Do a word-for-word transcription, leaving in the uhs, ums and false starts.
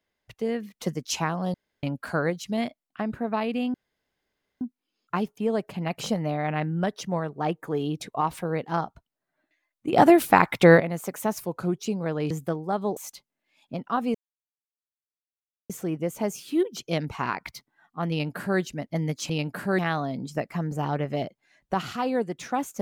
to the challenge and encouragement I'm providing, I feel a connection there and I'm much more likely to offer it up. The other factor in a successful coaching relationship is the level. And obviously, this has huge impact on the encouragement and the challenge that comes out of it. The higher the trust